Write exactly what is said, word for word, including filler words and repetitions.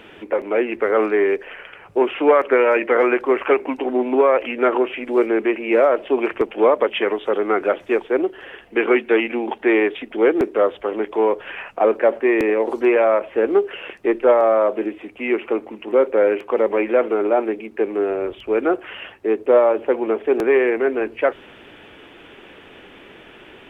Nahi, iparalde osoa eta iparaldeko euskal kultur mundua inagozi duen berria, atzo gertatua, Patxi Arrozarena gaztea zen, berroita hiru urte zituen, eta Azparneko alkate ordea zen, eta bereziki euskal kultura eta euskara bailan lan egiten zuen, eta ezaguna zen ere hemen txak